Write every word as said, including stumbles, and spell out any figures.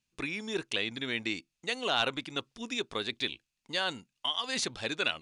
Premier ക്ലയന്റിനു വേണ്ടി ഞങ്ങൾ ആരംഭിക്കുന്ന പുതിയ പ്രൊജക്റ്റിൽ ഞാൻ ആവേശഭരിതനാണ്.